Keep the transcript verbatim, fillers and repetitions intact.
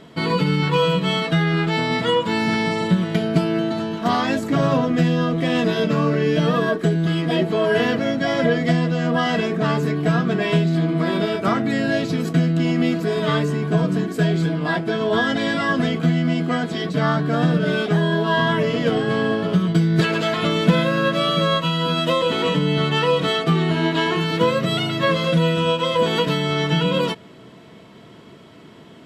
Ice cold milk and an Oreo cookie, they forever go together. What a classic combination. When a dark delicious cookie meets an icy cold sensation, like the one and only creamy crunchy chocolate Oreo.